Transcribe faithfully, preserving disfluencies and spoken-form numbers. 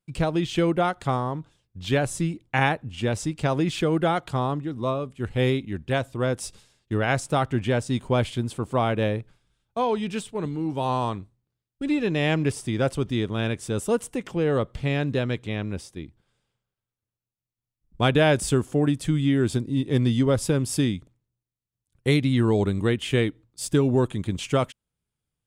kelly show dot com, Jesse at jesse kelly show dot com. Your love, your hate, your death threats, your Ask Doctor Jesse questions for Friday. Oh, you just want to move on. We need an amnesty. That's what the Atlantic says. Let's declare a pandemic amnesty. My dad served forty-two years in, in the U S M C. eighty-year-old in great shape, still working construction.